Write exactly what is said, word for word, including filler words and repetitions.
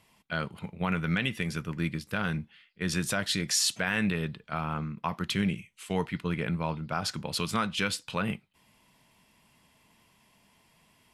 uh, one of the many things that the league has done is it's actually expanded um, opportunity for people to get involved in basketball. So it's not just playing.